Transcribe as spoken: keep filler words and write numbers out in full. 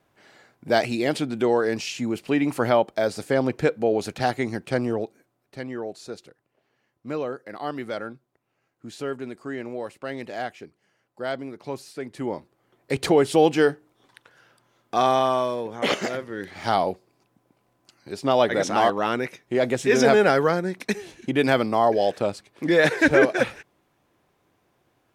that he answered the door and she was pleading for help as the family pit bull was attacking her ten-year-old sister. Miller, an Army veteran who served in the Korean War, sprang into action, grabbing the closest thing to him, a toy soldier. Oh, how clever. How? It's not like I that. Guess nar- ironic. Yeah, I guess he Isn't didn't have, it ironic? He didn't have a narwhal tusk. Yeah. So,